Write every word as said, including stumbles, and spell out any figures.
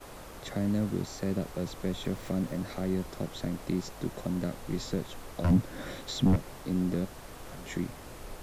China will set up a special fund and hire top scientists to conduct research on smog in the country.